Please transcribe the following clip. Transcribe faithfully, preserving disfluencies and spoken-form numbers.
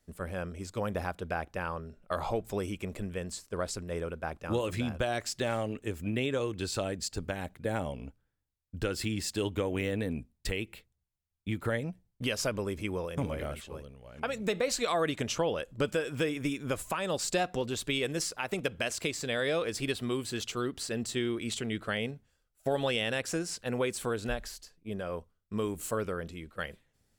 for him. He's going to have to back down, or hopefully he can convince the rest of NATO to back down. Well, if he that. backs down, if NATO decides to back down, does he still go in and take Ukraine? Yes, I believe he will anyway. Oh my gosh, well, then why? I mean, they basically already control it, but the, the, the, the final step will just be, and this, I think the best case scenario is he just moves his troops into eastern Ukraine, formally annexes, and waits for his next, you know, move further into Ukraine.